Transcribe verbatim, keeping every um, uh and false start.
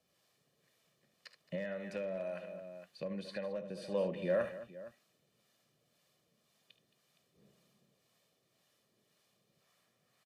And uh, so I'm just going to let this load here.